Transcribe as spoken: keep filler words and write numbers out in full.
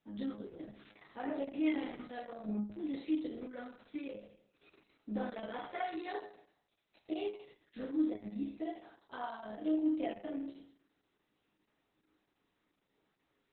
Alors, eh bien, nous allons tout de suite nous lancer dans la bataille et je vous invite à écouter attentivement.